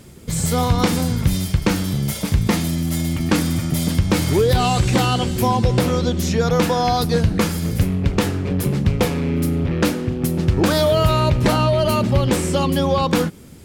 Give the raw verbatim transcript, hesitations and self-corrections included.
Son, we all kind of fumble through the jitterbug. We were all powered up on some new upper